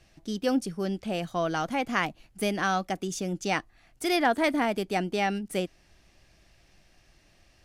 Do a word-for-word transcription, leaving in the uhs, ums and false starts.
其中一份摕互老太太，然后家己先食。这个老太太就点点坐。